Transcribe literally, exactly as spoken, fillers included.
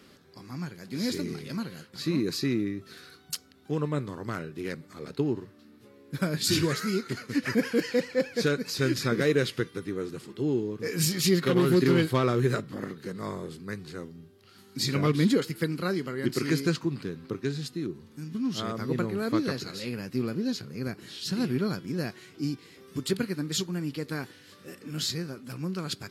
Home, amargat? Jo no he sí. estat mai amargat. Paco. Sí, sí. Un home normal, diguem, a l'atur. Sí, ho has dit. Sen sense gaire expectatives de futur. Sí, sí, és que, que vol triomfar és... la vida perquè no es menja... Un... Si no me'l menjo, estic fent ràdio. Per I per què si... estàs content? Per què és estiu? No ho sé, Paco, perquè no la vida és alegre, tio, la vida és alegre. S'ha sí. de viure la vida. I potser perquè també sóc una miqueta, no sé, del món de l'espectacle.